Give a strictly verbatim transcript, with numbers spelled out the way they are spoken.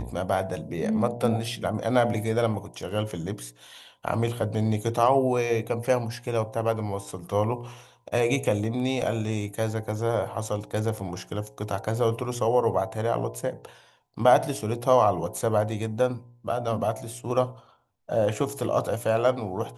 ما بعد البيع، ما مم. تطنش العميل. انا قبل كده لما كنت شغال في اللبس، عميل خد مني قطعة وكان فيها مشكلة وبتاع، بعد ما وصلتها له اجي كلمني قال لي كذا كذا حصل، كذا في المشكلة في القطعة كذا، قلت له صور وبعتها لي على الواتساب. بعت لي صورتها على الواتساب عادي جدا. بعد ما بعت لي الصورة، آه، شفت القطع فعلا ورحت